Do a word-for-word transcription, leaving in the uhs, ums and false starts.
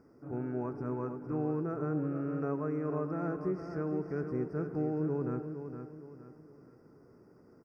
هم وتودون أن غير ذات الشوكة تكون لك